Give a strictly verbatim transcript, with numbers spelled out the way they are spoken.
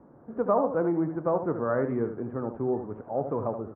We've developed, I mean, we've developed a variety of internal tools which also help us